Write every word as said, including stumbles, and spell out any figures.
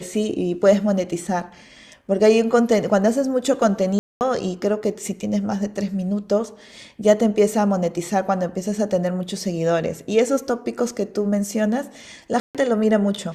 sí, y puedes monetizar. Porque hay un contenido, cuando haces mucho contenido, y creo que si tienes más de tres minutos, ya te empieza a monetizar cuando empiezas a tener muchos seguidores. Y esos tópicos que tú mencionas, la gente lo mira mucho.